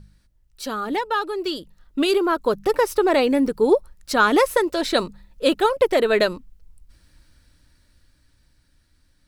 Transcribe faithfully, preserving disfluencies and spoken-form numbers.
చాలా బాగుంది! మీరు మా కొత్త కస్టమర్ అయినందుకు చాలా సంతోషం. ఎకౌంటు తెరవడం